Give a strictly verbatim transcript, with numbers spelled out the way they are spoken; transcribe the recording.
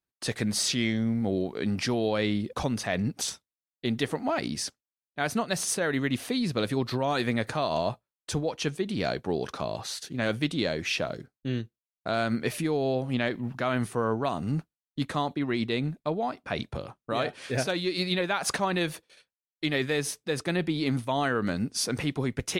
to consume or enjoy content in different ways. Now, it's not necessarily really feasible if you're driving a car to watch a video broadcast, you know, a video show. Mm. Um, if you're, you know, going for a run, you can't be reading a white paper, right? Yeah, yeah. So, you you know, that's kind of, you know, there's there's going to be environments and people who particularly